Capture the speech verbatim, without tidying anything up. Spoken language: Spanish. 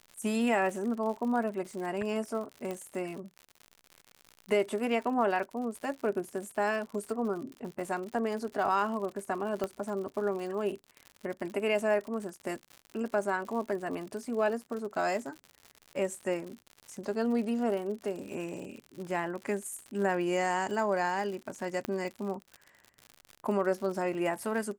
Sí, a veces me pongo como a reflexionar en eso. Este, de hecho, quería como hablar con usted porque usted está justo como em- empezando también en su trabajo. Creo que estamos las dos pasando por lo mismo y de repente quería saber como si a usted le pasaban como pensamientos iguales por su cabeza. Este, siento que es muy diferente eh, ya lo que es la vida laboral y pasar ya a tener como, como responsabilidad sobre su